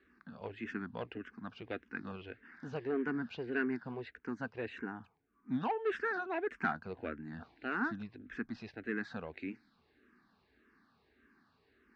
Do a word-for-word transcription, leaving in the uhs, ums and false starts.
o ciszy wyborczą, czy na przykład tego, że... Zaglądamy przez ramię komuś, kto zakreśla. No myślę, że nawet tak, dokładnie. Tak? Czyli ten przepis jest na tyle szeroki.